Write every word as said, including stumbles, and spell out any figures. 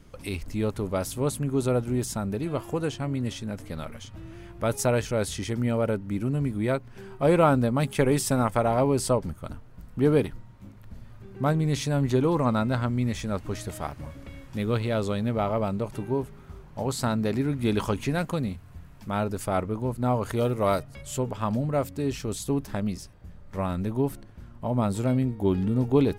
احتیاط و وسواس میگذارد روی صندلی و خودش هم مینشیند کنارش. بعد سرش را از شیشه میآورد بیرون و میگوید آی راننده، من کرایه سه نفر عقب رو حساب میکنم، بیا بریم. من مینشینم جلو و راننده هم مینشیند پشت فرمان. نگاهی از آینه به عقب انداخت و گفت آقا صندلی رو گلی خاکی نکنی. مرد فربه گفت نه آقا خیال راحت، صبح حموم رفته، شسته و تمیزه. راننده گفت آقا منظورم این گلدون و گلته.